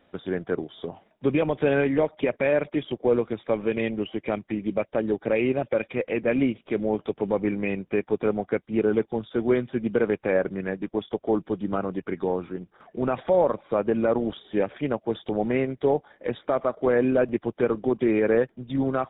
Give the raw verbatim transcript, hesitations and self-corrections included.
presidente russo. Dobbiamo tenere gli occhi aperti su quello che sta avvenendo sui campi di battaglia ucraina, perché è da lì che molto probabilmente potremo capire le conseguenze di breve termine di questo colpo di mano di Prigozhin. Una forza della Russia fino a questo momento è stata quella di poter godere di una